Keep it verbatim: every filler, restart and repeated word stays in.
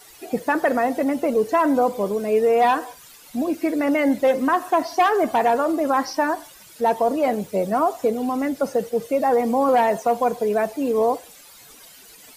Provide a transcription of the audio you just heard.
que están permanentemente luchando por una idea muy firmemente, más allá de para dónde vaya la corriente, ¿no? Si en un momento se pusiera de moda el software privativo,